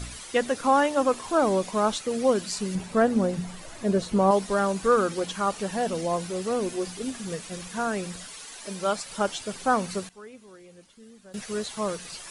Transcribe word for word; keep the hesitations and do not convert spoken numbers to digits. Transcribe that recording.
Yet the cawing of a crow across the woods seemed friendly, and a small brown bird which hopped ahead along the road was intimate and kind, and thus touched the founts of bravery into two venturous hearts.